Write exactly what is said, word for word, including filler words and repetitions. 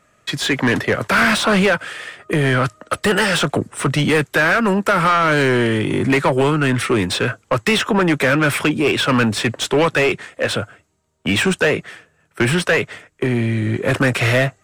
sit segment her. Og der er så her, øh, og, og den er så god, fordi at der er nogen, der har øh, lækker rådende influenza, og det skulle man jo gerne være fri af, så man til den store dag, altså Jesus dag, fødselsdag, øh, at man kan have